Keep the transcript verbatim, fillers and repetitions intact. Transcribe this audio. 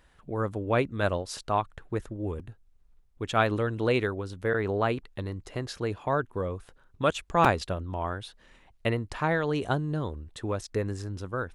were of white metal stocked with wood, which I learned later was very light and intensely hard growth, much prized on Mars, and entirely unknown to us denizens of Earth.